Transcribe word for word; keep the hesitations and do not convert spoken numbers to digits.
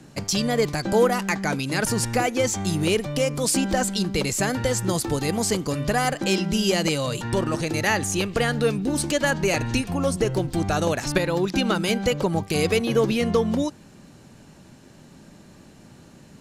China de Tacora a caminar sus calles y ver qué cositas interesantes nos podemos encontrar el día de hoy. Por lo general siempre ando en búsqueda de artículos de computadoras, pero últimamente como que he venido viendo mucho